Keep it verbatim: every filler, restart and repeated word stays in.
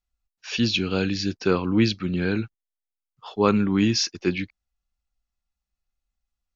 Fils du réalisateur Luis Buñuel, Juan Luis est éducateur.